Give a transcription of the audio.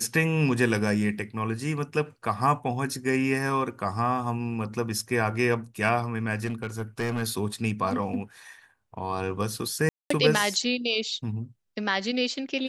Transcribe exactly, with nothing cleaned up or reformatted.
Interesting मुझे लगा ये टेक्नोलॉजी, मतलब कहाँ पहुंच गई है और कहाँ हम, मतलब इसके आगे अब क्या हम इमेजिन कर सकते हैं, मैं सोच नहीं पा रहा हूँ। और बस उससे तो बट बस। इमेजिनेशन हम्म। इमेजिनेशन के लिए